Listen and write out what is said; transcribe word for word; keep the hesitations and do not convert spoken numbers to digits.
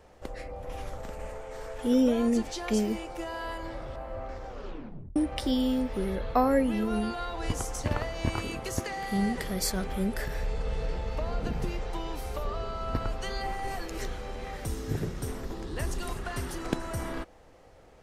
Pinky, Pinky, where are you? Pink, I saw Pink.